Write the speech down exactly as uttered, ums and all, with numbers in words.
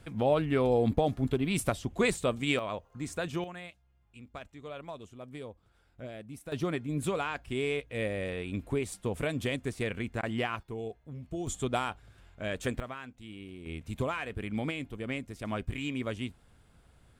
Voglio un po' un punto di vista su questo avvio di stagione, in particolar modo sull'avvio eh, di stagione di Nzola, che eh, in questo frangente si è ritagliato un posto da eh, centravanti titolare per il momento. Ovviamente siamo ai primi vagi-